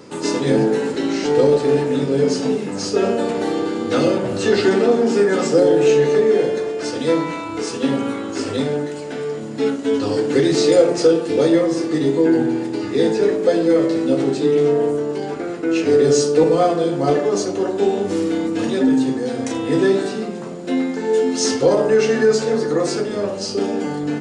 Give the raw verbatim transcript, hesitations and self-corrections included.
Смех, что тебе, милая, снится над тишиной замерзающих рек. Снег, снег, снег. Только ли сердце твое с берегу ветер поет на пути? Через туманы, мороз и пургу мне до тебя не дойти. Вспомнишь, и если взгрустнется